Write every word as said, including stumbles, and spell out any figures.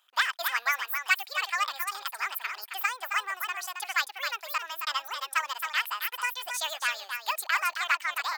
That is One Wellness. Doctor Peter Nicola and his team at the Wellness Company designed a One Wellness membership to provide you free monthly supplements and unlimited telemedicine access with doctors that share your values. Go to outloud care dot com today